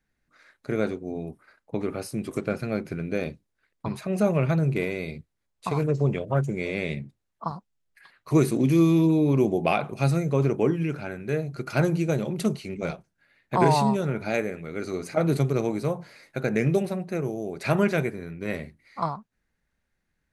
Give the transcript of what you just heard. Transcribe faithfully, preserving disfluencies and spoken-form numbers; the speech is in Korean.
그래가지고 거기를 갔으면 좋겠다는 생각이 드는데 좀 어, 상상을 하는 게 어, 최근에 본 영화 중에 어. 그거 있어. 우주로 뭐 마- 화성인가 어디로 멀리를 가는데 그 가는 기간이 엄청 긴 거야. 한 몇십 어, 년을 가야 되는 거야. 그래서 사람들 전부 다 거기서 약간 냉동 상태로 잠을 자게 되는데 어.